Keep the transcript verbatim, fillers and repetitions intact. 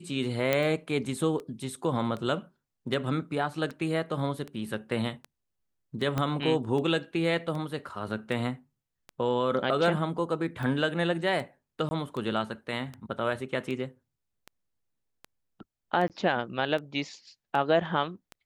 चीज है कि जिसो जिसको हम मतलब जब हमें प्यास लगती है तो हम उसे पी सकते हैं, जब हमको हम्म। भूख लगती है तो हम उसे खा सकते हैं, और अगर अच्छा। हमको कभी ठंड लगने लग जाए तो हम उसको जला सकते हैं। बताओ ऐसी क्या चीज है। अच्छा मतलब जिस, अगर हम